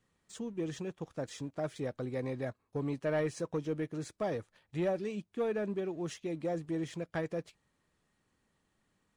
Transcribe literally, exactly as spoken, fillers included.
suv berishini to'xtatishni tavsiya qilgan edi. Qo'mita raisi Qo'jabek Rizpayev deyarli ikki oydan beri O'shga gaz berishni qayta